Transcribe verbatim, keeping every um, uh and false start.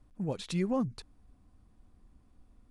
What do you want?